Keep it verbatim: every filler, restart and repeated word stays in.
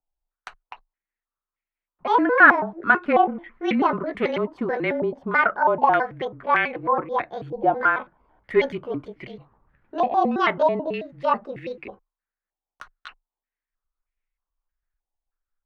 En kao Makengo William Ruto ne ochiwo ne mich mar Order of the Grand Warrior e higa mar twenty twenty-three. Ne en nyadendi Jackie Vike.